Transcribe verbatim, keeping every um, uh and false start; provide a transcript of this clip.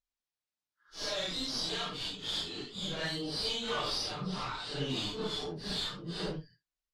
在制取样品时，一般先要想法分离不同的成分，